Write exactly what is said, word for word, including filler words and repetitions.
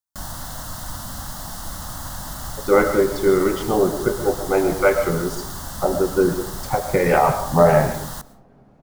directly to original equipment manufacturers under the Takaya brand.